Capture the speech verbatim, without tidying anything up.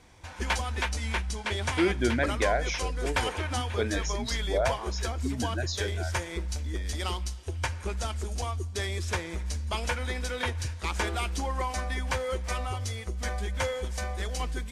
Peu de Malgaches aujourd'hui connaissent l'histoire de cet hymne national.